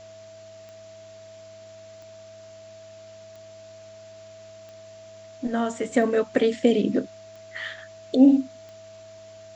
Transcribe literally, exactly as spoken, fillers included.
Nossa, esse é o meu preferido.